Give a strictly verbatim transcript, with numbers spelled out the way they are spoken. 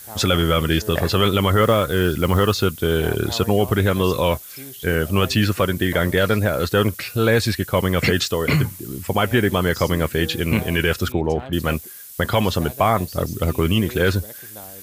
Så lader vi være med det i stedet for. Så lad mig høre dig, øh, lad mig høre dig sætte, øh, sætte nogle ord på det her med, og øh, nu har jeg teaset for det en del gange. Det er den her, altså det er jo den klassiske coming of age story. Det, for mig bliver det ikke meget mere coming of age end, end et efterskoleår, fordi man, man kommer som et barn, der har gået niende klasse,